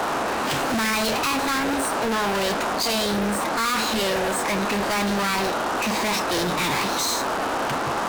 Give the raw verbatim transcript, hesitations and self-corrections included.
Mae Evans, Lloyd, James a Hughes yn gyfenwau cyffredin eraill.